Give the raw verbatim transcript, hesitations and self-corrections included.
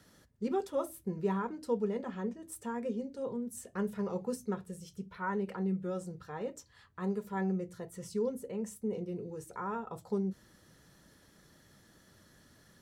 Lieber Thorsten, wir haben turbulente Handelstage hinter uns. Anfang August machte sich die Panik an den Börsen breit, angefangen mit Rezessionsängsten in den U S A aufgrund